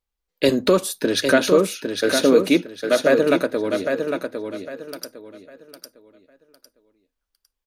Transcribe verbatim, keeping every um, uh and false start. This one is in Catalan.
En tots tres casos, el seu equip va perdre la categoria.